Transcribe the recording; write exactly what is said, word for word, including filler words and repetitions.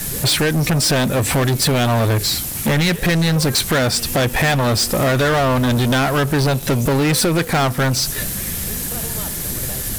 Written consent of forty-two Analytics. Any opinions expressed by panelists are their own and do not represent the beliefs of the conference